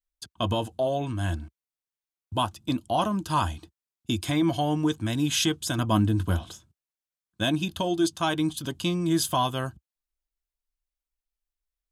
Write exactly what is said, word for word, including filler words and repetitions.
above all men. But in autumn tide he came home with many ships and abundant wealth. Then he told his tidings to the king his father,